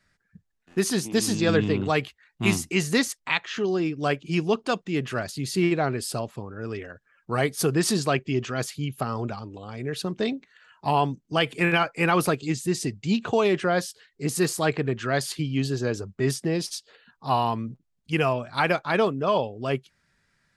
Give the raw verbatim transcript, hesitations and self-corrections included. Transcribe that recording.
This is this is the other thing. Like, mm. is is this actually, like, he looked up the address. You see it on his cell phone earlier, right? So this is like the address he found online or something. Um, like, and I, and I was like, is this a decoy address? Is this like an address he uses as a business? Um, you know, I don't I don't know. Like,